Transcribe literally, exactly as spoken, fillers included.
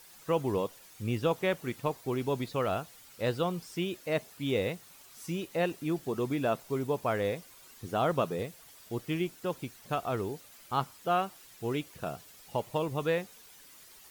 ক্ষেত্ৰবোৰত নিজকে পৃথক কৰিব বিচৰা এজন চি এফ পিয়ে চি এল ইউ পদবী লাভ কৰিব পাৰে, যাৰ বাবে অতিৰিক্ত শিক্ষা আৰু আঠটা পৰীক্ষা সফলভাৱে